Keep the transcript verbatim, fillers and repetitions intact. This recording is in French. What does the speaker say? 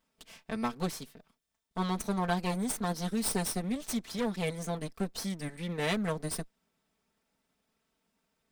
Margot Siffer. En entrant dans l'organisme, un virus se multiplie en réalisant des copies de lui-même lors de ce